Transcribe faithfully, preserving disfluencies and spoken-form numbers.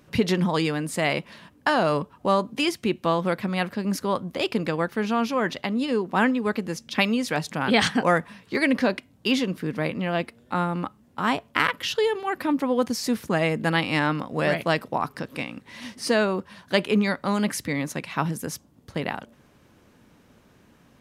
pigeonhole you and say, oh, well, these people who are coming out of cooking school, they can go work for Jean-Georges. And you, why don't you work at this Chinese restaurant? Yeah. Or you're going to cook Asian food, right? And you're like, um, I actually am more comfortable with a souffle than I am with right. like wok cooking. So like in your own experience, like how has this played out?